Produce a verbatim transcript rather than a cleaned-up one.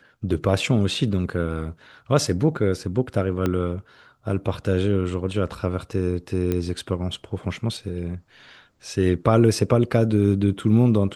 de passion aussi. Donc, euh, ouais, c'est beau que c'est beau que tu arrives à le, à le partager aujourd'hui à travers tes, tes expériences pro. Franchement, c'est c'est pas le c'est pas le cas de, de tout le monde. En